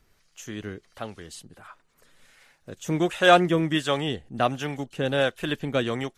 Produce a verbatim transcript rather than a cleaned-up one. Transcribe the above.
주의를 당부했습니다. 중국 해안경비정이 남중국해 내 필리핀과 영육